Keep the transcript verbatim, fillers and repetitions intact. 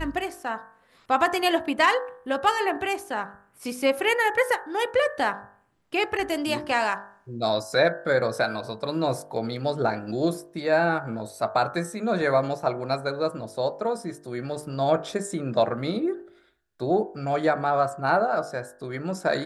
la empresa. Papá tenía el hospital, lo paga la empresa. Si se frena la empresa, no hay plata. ¿Qué pretendías que haga? No sé, pero o sea, nosotros nos comimos la angustia, nos, aparte sí nos llevamos algunas deudas nosotros y estuvimos noches sin dormir. Tú no llamabas nada, o sea, estuvimos ahí